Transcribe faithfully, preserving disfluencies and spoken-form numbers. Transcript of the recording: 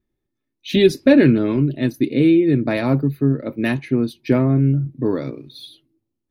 She is better known as the aide and biographer of naturalist John Burroughs.